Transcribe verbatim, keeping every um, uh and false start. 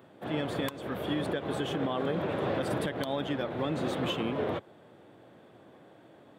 F D M stands for Fused Deposition Modeling. That's the technology that runs this machine.